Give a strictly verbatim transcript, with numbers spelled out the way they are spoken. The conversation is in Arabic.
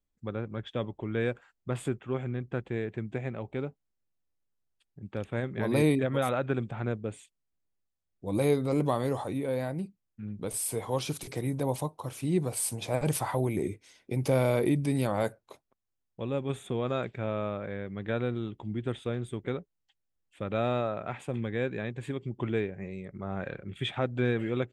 ملا- مالكش دعوه بالكليه، بس تروح ان انت ت- تمتحن او كده. انت فاهم يعني، والله تعمل على قد الامتحانات بس. والله ده اللي بعمله حقيقة يعني. مم. بس حوار شيفت كارير ده بفكر فيه، بس مش عارف احول لايه. انت ايه الدنيا معاك؟ والله بص، هو انا كمجال الكمبيوتر ساينس وكده، فده احسن مجال. يعني انت سيبك من الكليه، يعني ما مفيش حد بيقول لك